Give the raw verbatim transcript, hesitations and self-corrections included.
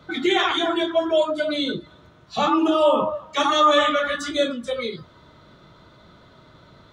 dia yang dia pondok jangi hamno kalawai baka cingem jangi